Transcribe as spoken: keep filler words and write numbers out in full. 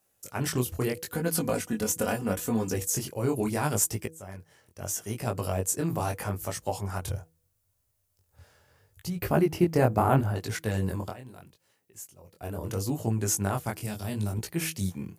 Anschlussprojekt könnte zum Beispiel das dreihundertfünfundsechzig Euro Jahresticket sein, das Reka bereits im Wahlkampf versprochen hatte. Die Qualität der Bahnhaltestellen im Rheinland ist laut einer Untersuchung des Nahverkehr Rheinland gestiegen.